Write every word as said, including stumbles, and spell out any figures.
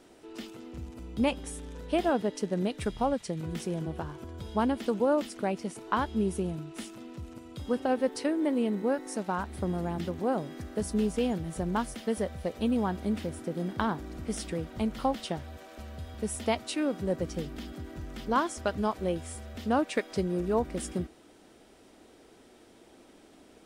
Next, head over to the Metropolitan Museum of Art, one of the world's greatest art museums. With over two million works of art from around the world, this museum is a must-visit for anyone interested in art, history, and culture. The Statue of Liberty. Last but not least, no trip to New York is complete